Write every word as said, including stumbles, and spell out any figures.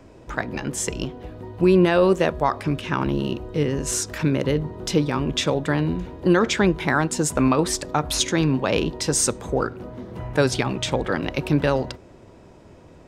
pregnancy. We know that Whatcom County is committed to young children. Nurturing parents is the most upstream way to support those young children. It can build